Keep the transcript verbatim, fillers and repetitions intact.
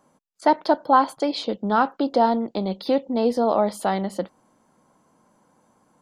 Septoplasty should not be done in acute nasal or sinus infection.